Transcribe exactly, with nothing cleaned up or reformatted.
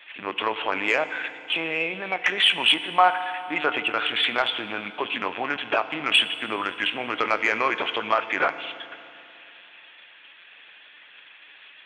κτηνοτρόφου αλεία και είναι ένα κρίσιμο ζήτημα. Είδατε και τα χθεσινά στο Ελληνικό Κοινοβούλιο την ταπείνωση του κοινοβουλευτισμού με τον αδιανόητο αυτόν μάρτυρα